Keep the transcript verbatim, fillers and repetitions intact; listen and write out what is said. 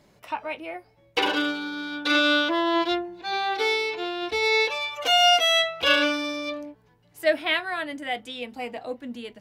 cut right here. So hammer on into that D and play the open D at the